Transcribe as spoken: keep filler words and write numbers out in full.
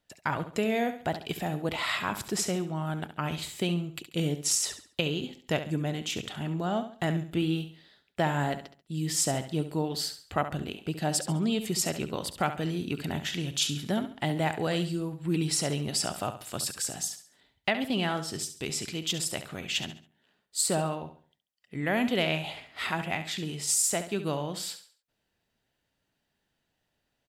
out there. But if I would have to say one, I think it's A, that you manage your time well, and B, that you set your goals properly, because only if you set your goals properly, you can actually achieve them. And that way you're really setting yourself up for success. Everything else is basically just decoration. So learn today how to actually set your goals,